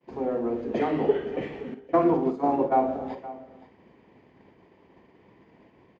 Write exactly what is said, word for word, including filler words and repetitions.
Claire wrote The Jungle. The Jungle was all about the, about